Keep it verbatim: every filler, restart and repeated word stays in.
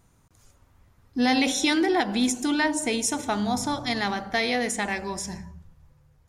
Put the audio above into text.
La Legión de la Vístula se hizo famoso en la batalla de Zaragoza.